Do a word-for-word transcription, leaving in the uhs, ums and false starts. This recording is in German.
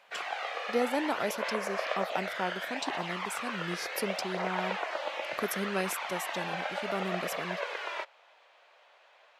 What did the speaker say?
Der Sender äußerte sich auf Anfrage von T-Online bisher nicht zum Thema. Kurzer Hinweis, das Journal hat nicht übernommen, das war nicht